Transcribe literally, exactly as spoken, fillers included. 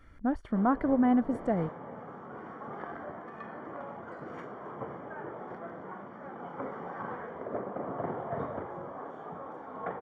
Most remarkable man of his day.